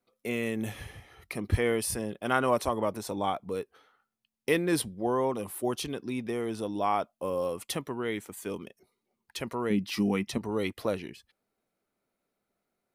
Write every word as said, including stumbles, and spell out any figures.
in comparison, and I know I talk about this a lot, but in this world, unfortunately, there is a lot of temporary fulfillment, temporary joy, temporary pleasures.